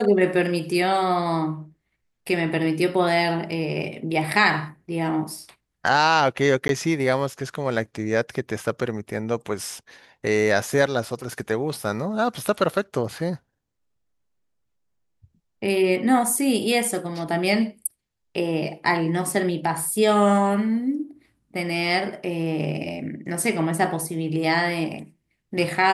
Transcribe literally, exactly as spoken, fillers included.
que me permitió, que me permitió poder eh, viajar, digamos. Ah, ok, ok, sí, digamos que es como la actividad que te está permitiendo, pues, eh, hacer las otras que te gustan, ¿no? Ah, pues está perfecto, sí. Eh, no, sí, y eso, como también eh, al no ser mi pasión, tener, eh, no sé, como esa posibilidad de dejar